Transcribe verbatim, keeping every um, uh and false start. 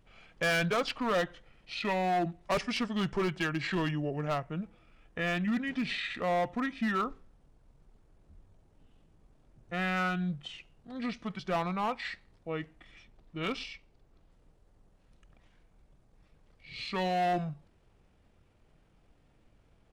And that's correct. So I specifically put it there to show you what would happen. And you would need to sh uh, put it here. And just put this down a notch, like this. So